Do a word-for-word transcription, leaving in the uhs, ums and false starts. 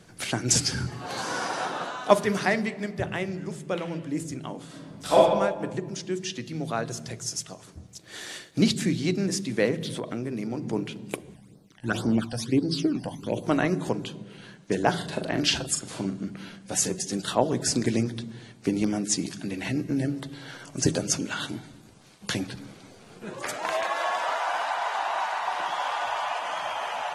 pflanzt. Auf dem Heimweg nimmt er einen Luftballon und bläst ihn auf. Draufgemalt mit Lippenstift steht die Moral des Textes drauf. Nicht für jeden ist die Welt so angenehm und bunt. Lachen macht das Leben schön, doch braucht man einen Grund. Wer lacht, hat einen Schatz gefunden, was selbst den Traurigsten gelingt, wenn jemand sie an den Händen nimmt und sie dann zum Lachen bringt.